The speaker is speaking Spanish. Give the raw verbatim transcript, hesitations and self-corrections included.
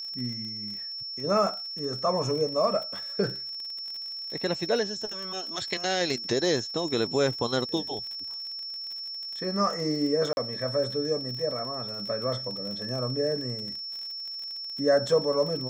Y, y nada, y estamos subiendo ahora. Es que al final es este más, más que nada el interés, ¿no? Que le puedes poner tú. Sí, no, y eso, mi jefe de estudio en mi tierra más, en el País Vasco, que le enseñaron bien y, y ha hecho por lo mismo.